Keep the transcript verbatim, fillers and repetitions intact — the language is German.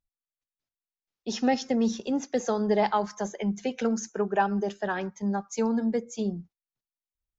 Ich möchte mich insbesondere auf das Entwicklungsprogramm der Vereinten Nationen beziehen.